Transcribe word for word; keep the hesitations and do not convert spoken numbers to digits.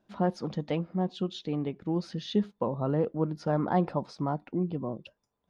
Ebenfalls unter Denkmalschutz stehende große Schiffbauhalle wurde zu einem Einkaufsmarkt umgebaut.